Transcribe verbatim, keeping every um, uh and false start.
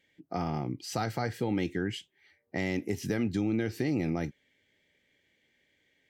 um, sci-fi filmmakers, and it's them doing their thing. And like,